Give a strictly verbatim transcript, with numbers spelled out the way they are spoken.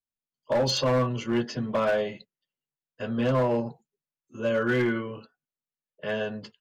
All songs written by Emile Leroux and